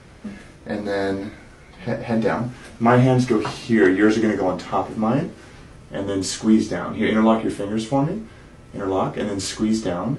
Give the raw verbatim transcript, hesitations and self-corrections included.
and then he head down. My hands go here, yours are going to go on top of mine, and then squeeze down. Here, interlock your fingers for me, interlock, and then squeeze down.